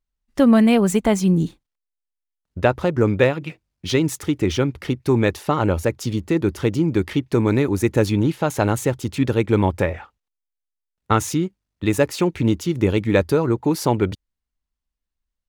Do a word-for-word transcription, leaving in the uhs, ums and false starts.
Crypto-monnaie aux États-Unis. D'après Bloomberg, Jane Street et Jump Crypto mettent fin à leurs activités de trading de crypto-monnaies aux États-Unis face à l'incertitude réglementaire. Ainsi, les actions punitives des régulateurs locaux semblent